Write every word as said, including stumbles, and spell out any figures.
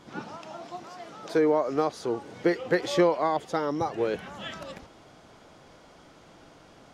Too hot and hustle. Bit, bit short half time that way.